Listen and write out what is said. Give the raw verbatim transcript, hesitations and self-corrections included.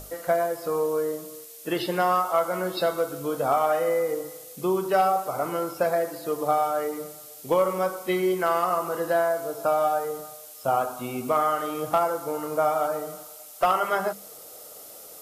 देखै सोए, तृष्णा अगन शब्द बुझाए, दूजा भरम सहज सुभाए। गुरमति नाम हृदय बसाए, साची बाणी हर गुण गाए। तन मह